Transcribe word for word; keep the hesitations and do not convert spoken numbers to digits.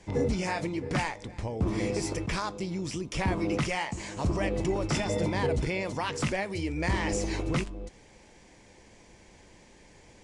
Who be having your back? The police. It's the cop that usually carry the gat. I rep Dorchester, Mattapan, Roxbury, and Mass. When